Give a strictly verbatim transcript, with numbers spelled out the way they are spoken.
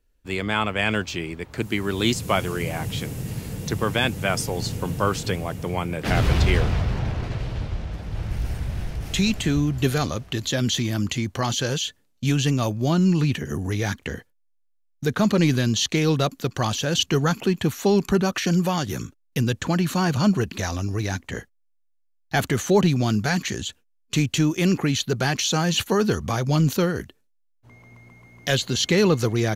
The amount of energy that could be released by the reaction to prevent vessels from bursting like the one that happened here. T two developed its M C M T process using a one-liter reactor. The company then scaled up the process directly to full production volume in the twenty-five hundred gallon reactor. After forty-one batches, T two increased the batch size further by one-third. As the scale of the reactor